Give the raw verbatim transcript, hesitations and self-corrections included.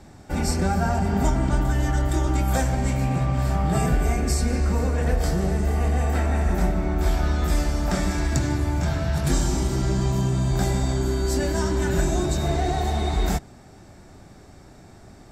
Di scalare il mondo almeno tu difendi le mie insicurezze.